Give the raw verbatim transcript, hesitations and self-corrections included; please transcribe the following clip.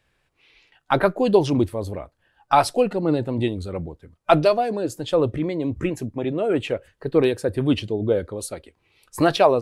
А какой должен быть возврат? А сколько мы на этом денег заработаем? А давай мы сначала применим принцип Мариновича, который я, кстати, вычитал у Гая Кавасаки. Сначала